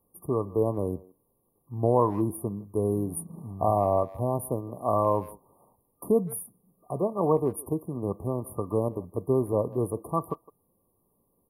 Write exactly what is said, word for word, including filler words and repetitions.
to have been a more recent days uh, passing of kids. I don't know whether it's taking their parents for granted, but there's a there's a comfort